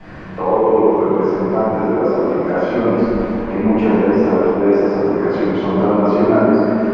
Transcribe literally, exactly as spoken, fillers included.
todos los representantes de las aplicaciones, que muchas de esas, de esas aplicaciones son transnacionales,